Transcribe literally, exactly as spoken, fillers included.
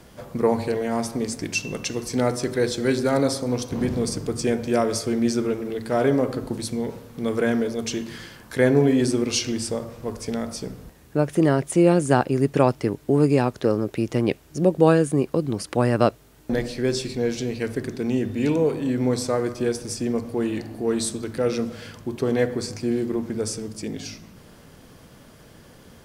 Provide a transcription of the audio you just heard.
bronhijalne astme i slično. Znači, vakcinacija kreće već danas, ono što je bitno da se pacijenti jave svojim izabranim lekarima kako bismo na vreme, znači, krenuli i završili sa vakcinacijom. Vakcinacija za ili protiv uvek je aktuelno pitanje, zbog bojazni od nuspojava. Nekih većih neželjenih efekata nije bilo i moj savjet jeste svima koji su, da kažem, u toj nekoj osetljivijoj grupi da se vakcinišu.